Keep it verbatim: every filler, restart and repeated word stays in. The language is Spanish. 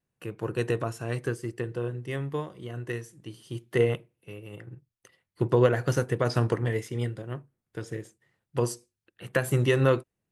que por qué te pasa esto si en todo el tiempo, y antes dijiste eh, que un poco las cosas te pasan por merecimiento, ¿no? Entonces, vos estás sintiendo